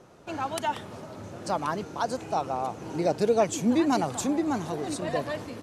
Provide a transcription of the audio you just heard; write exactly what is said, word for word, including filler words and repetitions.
가보자. 자, 많이 빠졌다가 네가 들어갈 준비만 하고 준비만 하고 있으면 돼.